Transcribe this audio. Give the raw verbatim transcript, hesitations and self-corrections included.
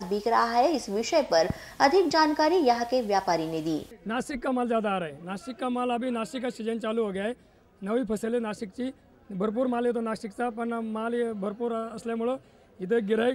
बिक रहा है, इस विषय पर अधिक जानकारी यहाँ के व्यापारी ने दी। नासिक का माल ज्यादा आ रहा है, नासिक का माल अभी नासिक का सीजन चालू हो गया है, नवी फसल आहे नाशिकची, भरपूर माल येतो नाशिकचा, पण माल भरपूर असल्यामुळे इथे गिराईक